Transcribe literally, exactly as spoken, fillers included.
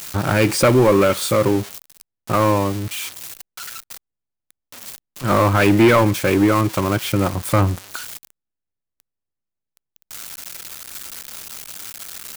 هيكسبوا ولا يخسروا؟ اه مش اه هيبيعوا مش هيبيعوا، انت مالكش دعوة. فاهم.